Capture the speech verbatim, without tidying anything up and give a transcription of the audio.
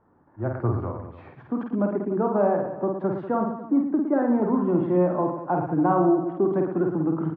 Jak to zrobić? Sztuczki marketingowe podczas świąt niespecjalnie różnią się od arsenału sztuczek, które są wykorzystywane